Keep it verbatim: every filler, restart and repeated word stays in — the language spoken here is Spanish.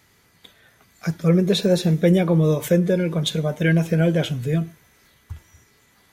Actualmente se desempeña como docente en el Conservatorio Nacional de Asunción.